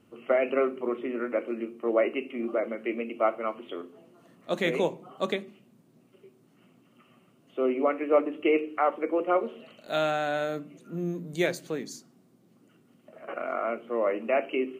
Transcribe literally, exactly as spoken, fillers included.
federal procedure that will be provided to you by my payment department officer. Okay, okay? Cool. Okay. So you want to resolve this case after the courthouse? Uh, yes, please. Uh, so in that case,